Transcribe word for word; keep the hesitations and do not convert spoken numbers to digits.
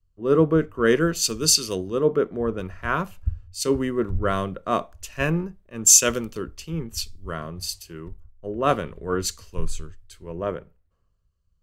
a little bit greater. So this is a little bit more than half. So we would round up. ten and seven thirteenths rounds to eleven, or is closer to eleven.